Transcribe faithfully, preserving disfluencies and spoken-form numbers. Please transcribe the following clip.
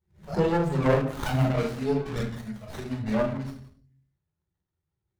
Solo Furor han aparecido representaciones de hombres